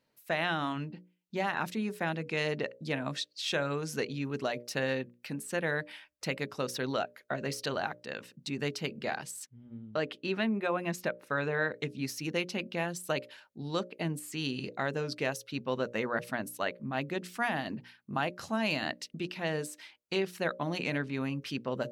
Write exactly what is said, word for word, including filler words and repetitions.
found, yeah, after you found a good, you know, shows that you would like to consider, take a closer look. Are they still active? Do they take guests? Mm. Like even going a step further, if you see they take guests, like look and see, are those guest people that they reference like my good friend, my client? Because if they're only interviewing people that